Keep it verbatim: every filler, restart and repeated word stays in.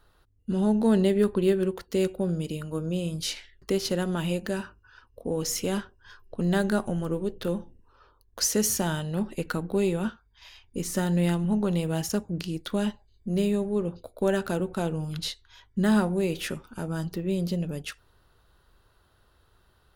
Muhogo n'ebyokurya ebirikuteekwa omu miringo mingi. Kuteekyera amahega, kwosya, kunaga omu rubuto, kusa esaano ekagoywa. Esaano ya muhogo neebaasa kugiitwa n'ey'oburo kukora akaru karungi n'ahabw'ekyo abantu baingi nibagikunda.